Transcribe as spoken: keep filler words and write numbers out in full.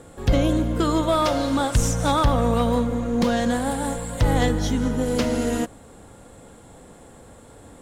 Think of all my sorrow when I had you there.